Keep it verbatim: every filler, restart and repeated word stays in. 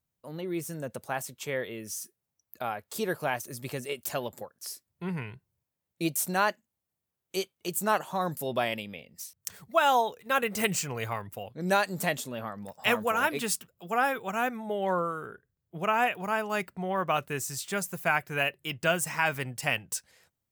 only reason that the plastic chair is uh, Keter class is because it teleports. Mm-hmm. It's not it. It's not harmful by any means. Well, not intentionally harmful. Not intentionally harmful. harmful. And what I'm it, just what I what I'm more what I what I like more about this is just the fact that it does have intent.